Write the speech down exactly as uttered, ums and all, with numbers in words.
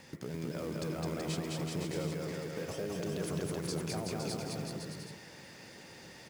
and uh, denominations that hold the different points of Calvinism.